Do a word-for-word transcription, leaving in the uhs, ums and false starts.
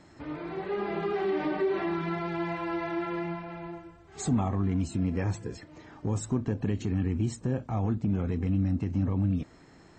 Sumarul emisiunii de astăzi. O scurtă trecere în revistă a ultimilor evenimente din România.